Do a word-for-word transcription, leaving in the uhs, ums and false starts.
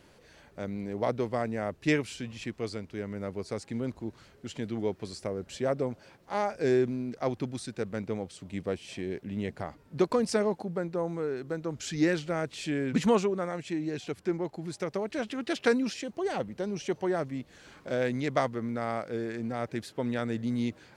ładowania. Pierwszy dzisiaj prezentujemy na wrocławskim rynku, już niedługo pozostałe przyjadą, a autobusy te będą obsługiwać linię K. Do końca roku będą, będą przyjeżdżać, być może uda nam się jeszcze w tym roku wystartować, chociaż ten już się pojawi, ten już się pojawi niebawem na, na tej wspomnianej linii